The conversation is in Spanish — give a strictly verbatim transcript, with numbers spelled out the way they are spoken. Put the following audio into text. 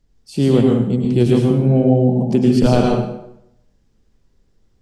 Sí, bueno, empiezo como a utilizar